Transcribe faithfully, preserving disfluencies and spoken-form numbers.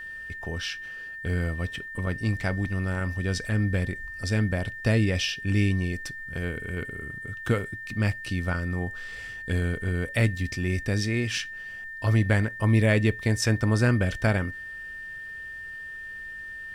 vagy, vagy inkább úgy mondanám, hogy az ember, az ember teljes lényét ö, ö, megkívánó ö, ö, együttlétezés, amiben, amire egyébként szerintem az ember terem